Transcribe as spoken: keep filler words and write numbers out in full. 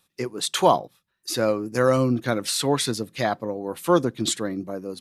it was twelve. So their own kind of sources of capital were further constrained by those